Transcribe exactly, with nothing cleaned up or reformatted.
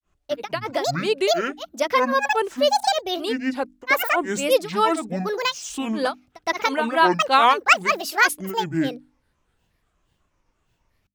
एकटा गर्मीक दिन जखन हम अपन फ्रिज के बेहनी छत्ता सँ बेसी जोर सँ गुनगुनाइत सुनलहुँ तखन हमरा कान पर विश्वास नहि भेल।